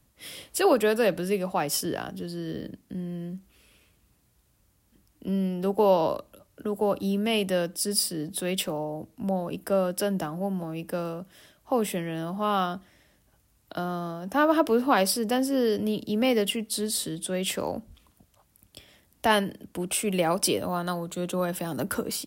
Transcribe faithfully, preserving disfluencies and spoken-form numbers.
其实我觉得这也不是一个坏事啊，就是嗯嗯，如果如果一昧的支持追求某一个政党或某一个候选人的话，呃，他他不是坏事，但是你一昧的去支持追求，但不去了解的话，那我觉得就会非常的可惜。